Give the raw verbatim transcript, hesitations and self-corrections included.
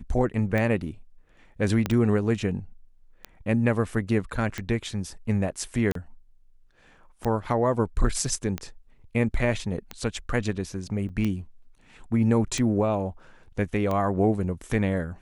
report in vanity, as we do in religion, and never forgive contradictions in that sphere. For however persistent and passionate such prejudices may be, we know too well that they are woven of thin air.